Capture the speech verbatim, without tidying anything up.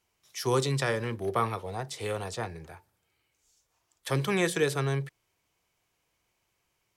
주어진 자연을 모방하거나 재현하지 않는다. 전통예술에서는